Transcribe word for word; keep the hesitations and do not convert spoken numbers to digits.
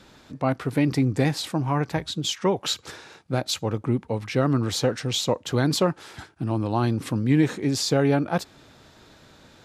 by preventing deaths from heart attacks and strokes? That's what a group of German researchers sought to answer. And on the line from Munich is Serjan At.